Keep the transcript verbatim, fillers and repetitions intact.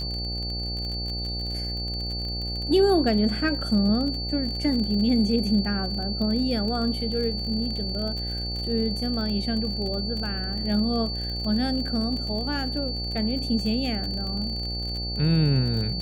因为我感觉它可能就是占比面积也挺大的吧，可能一眼望去就是你整个就是肩膀以上就脖子吧，然后往上你可能头发就感觉挺显眼的。嗯，